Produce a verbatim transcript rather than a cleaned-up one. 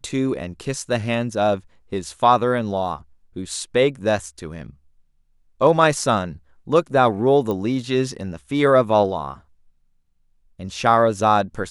to and kissed the hands of his father-in-law, who spake thus to him, O my son, look thou rule the lieges in the fear of Allah. And Shahrazad